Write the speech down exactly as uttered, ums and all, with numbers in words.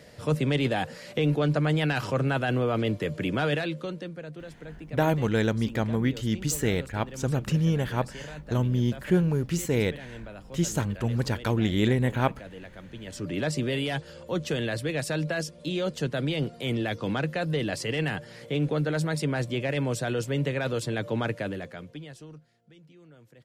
y Mérida. En cuanto a mañana, jornada nuevamente primaveral con temperaturas prácticamente ได้หมดเลยเรามีกรรมวิธีพิเศษครับสำหรับที่นี่นะครับเรามีเครื่องมือพิเศษที่สั่งตรงมาจากเกาหลีเลยนะครับ Sur y la Siberia, ocho en Las Vegas Altas y ocho también en la comarca de La Serena. En cuanto a las máximas, llegaremos a los veinte grados en la comarca de la Campiña Sur, veintiuno en Fresnillo.